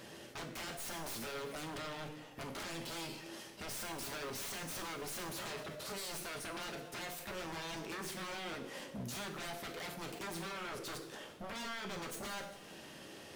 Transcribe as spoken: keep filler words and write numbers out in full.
Your dad seems very angry and cranky. He seems very sensitive. He seems hard to please. There's a lot of death going on. Israel and geographic ethnic Israel is just weird, and it's not